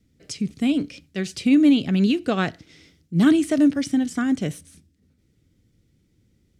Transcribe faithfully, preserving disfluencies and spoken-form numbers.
to think. There's too many. I mean, you've got ninety-seven percent of scientists